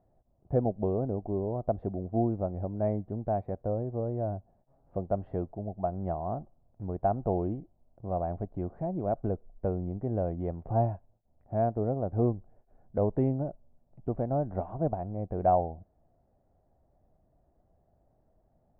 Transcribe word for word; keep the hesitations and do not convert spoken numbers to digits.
Thêm một bữa nữa của tâm sự buồn vui, và ngày hôm nay chúng ta sẽ tới với uh, phần tâm sự của một bạn nhỏ mười tám tuổi, và bạn phải chịu khá nhiều áp lực từ những cái lời gièm pha. Ha, tôi rất là thương. Đầu tiên á, tôi phải nói rõ với bạn ngay từ đầu.